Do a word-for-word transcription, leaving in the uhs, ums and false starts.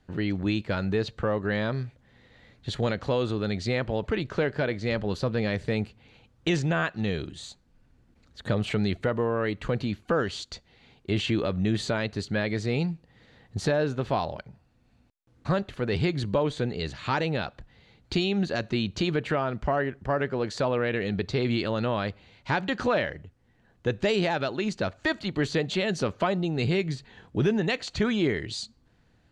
every week on this program. Just want to close with an example, a pretty clear-cut example of something I think is not news. This comes from the February twenty-first issue of New Scientist magazine and says the following. Hunt for the Higgs boson is hotting up. Teams at the Tevatron Par- Particle Accelerator in Batavia, Illinois, have declared that they have at least a fifty percent chance of finding the Higgs within the next two years.